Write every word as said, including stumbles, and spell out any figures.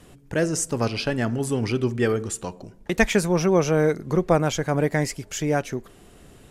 Prezes Stowarzyszenia Muzeum Żydów Białegostoku. I tak się złożyło, że grupa naszych amerykańskich przyjaciół,